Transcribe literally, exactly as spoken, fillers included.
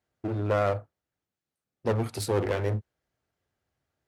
ال- ده باختصار يعني.